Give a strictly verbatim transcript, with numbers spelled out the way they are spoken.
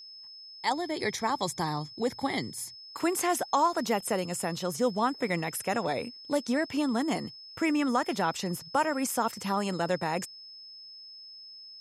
Elevate your travel style with Quince. Quince has all the jet-setting essentials you'll want for your next getaway, like European linen, premium luggage options, buttery soft Italian leather bags.